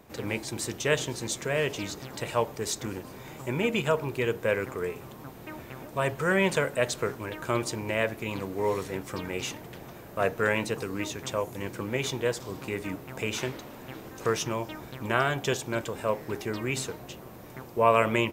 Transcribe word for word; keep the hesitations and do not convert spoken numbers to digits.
to make some suggestions and strategies to help this student and maybe help them get a better grade. Librarians are expert when it comes to navigating the world of information. Librarians at the Research Help and Information Desk will give you patient, personal, non-judgmental help with your research. While our main